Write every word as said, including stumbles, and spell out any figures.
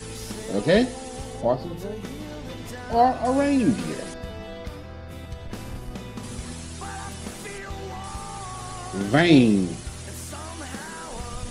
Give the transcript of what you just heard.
Okay? Horses are a reindeer. Vain